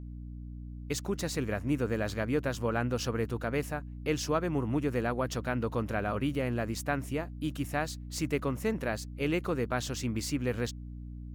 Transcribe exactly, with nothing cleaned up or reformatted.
Escuchas el graznido de las gaviotas volando sobre tu cabeza, el suave murmullo del agua chocando contra la orilla en la distancia, y quizás, si te concentras, el eco de pasos invisibles resuena.